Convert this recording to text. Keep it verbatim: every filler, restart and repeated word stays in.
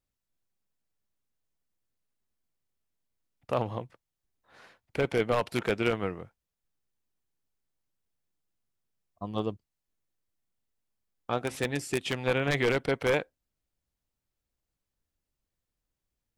Tamam. Pepe mi Abdülkadir Ömür mü? Anladım. Kanka senin seçimlerine göre Pepe